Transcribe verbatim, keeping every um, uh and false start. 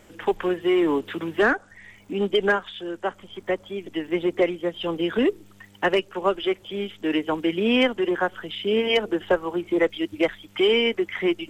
proposer aux Toulousains une démarche participative de végétalisation des rues, avec pour objectif de les embellir, de les rafraîchir, de favoriser la biodiversité, de créer du